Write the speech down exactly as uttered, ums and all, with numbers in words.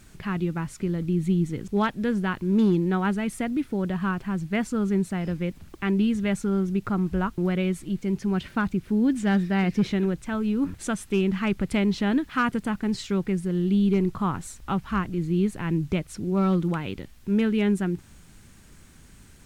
cardiovascular diseases. What does that mean? Now, as I said before, the heart has vessels inside of it, and these vessels become blocked, whether it's eating too much fatty foods, as dietitian would tell you, sustained hypertension. Heart attack and stroke is the leading cause of heart disease and deaths worldwide. Millions and